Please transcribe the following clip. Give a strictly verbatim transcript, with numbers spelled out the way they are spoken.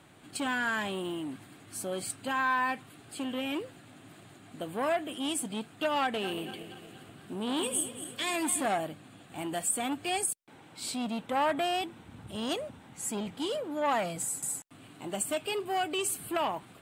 Time. So start, children. The word is retorted, means answer, and the sentence, she retorted in silky voice. And the second word is flock,